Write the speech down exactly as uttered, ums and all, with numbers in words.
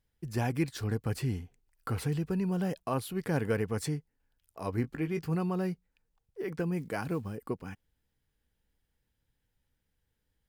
जागिर छोडेपछि कसैले पनि मलाई अस्वीकार गरेपछि अभिप्रेरित हुन मलाई एकदमै गाह्रो भएको पाएँ।